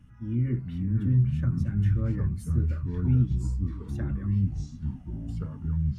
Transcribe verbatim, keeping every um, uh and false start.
一日平均上下车人次的推移如下表。